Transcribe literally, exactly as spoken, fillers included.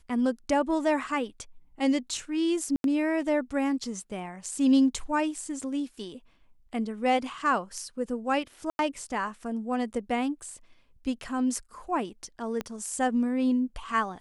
and look double their height, and the trees mirror their branches there, seeming twice as leafy, and a red house with a white flagstaff on one of the banks becomes quite a little submarine palace.